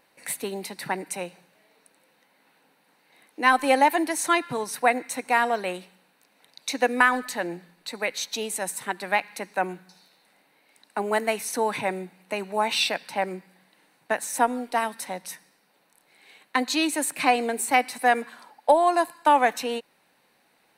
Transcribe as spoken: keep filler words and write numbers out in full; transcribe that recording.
sixteen to twenty. Now the eleven disciples went to Galilee, to the mountain to which Jesus had directed them. And when they saw him, they worshipped him, but some doubted. And Jesus came and said to them, "All authority